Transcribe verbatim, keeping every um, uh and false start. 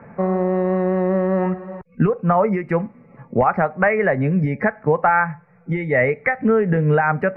Lut nói với chúng: quả thật đây là những vị khách của ta, vì vậy các ngươi đừng làm cho